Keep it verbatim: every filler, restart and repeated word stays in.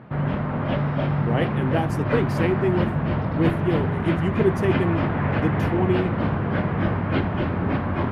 right? And that's the thing. Same thing with, with you know, if you could have taken the twenty